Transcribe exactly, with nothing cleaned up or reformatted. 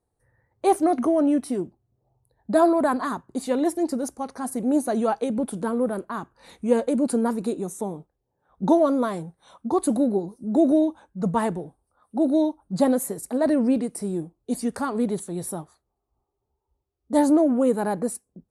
If not, go on YouTube. Download an app. If you're listening to this podcast, it means that you are able to download an app. You are able to navigate your phone. Go online. Go to Google. Google the Bible. Google Genesis and let it read it to you if you can't read it for yourself. There's no way that at this